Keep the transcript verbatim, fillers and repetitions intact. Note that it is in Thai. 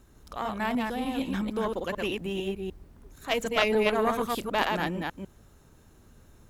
ก่อนหน้านี้ก็เห็นทำตัวปกติดีใครจะไปรู้ว่าเขาคิดแบบนั้นนะ